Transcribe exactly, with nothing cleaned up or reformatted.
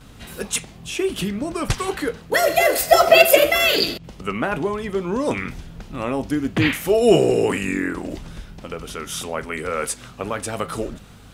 Ch cheeky motherfucker! Will you stop hitting me? The mat won't even run. And I'll do the deed for you. And ever so slightly hurt. I'd like to have a court...